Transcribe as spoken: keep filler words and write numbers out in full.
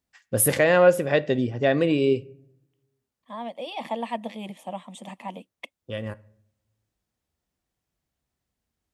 بس خلينا بس في الحته دي، هتعملي ايه؟ هعمل ايه؟ اخلي حد غيري بصراحه، مش هضحك عليك. يعني